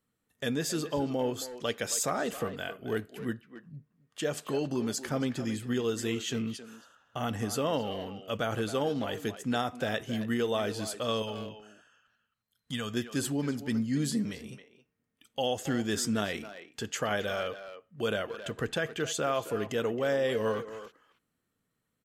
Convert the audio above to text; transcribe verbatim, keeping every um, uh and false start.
And this is almost like aside from that, where, where Jeff Goldblum is coming to these realizations on his own about his own life. It's not that he realizes, oh, you know, that this woman's been using me all through this night to try to, whatever, to protect herself or to get away or,